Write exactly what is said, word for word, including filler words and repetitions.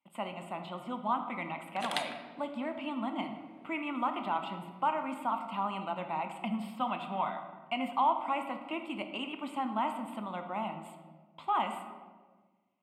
Setting essentials you'll want for your next getaway, like European linen, premium luggage options, buttery soft Italian leather bags, and so much more. And it's all priced at fifty to eighty percent less than similar brands. Plus,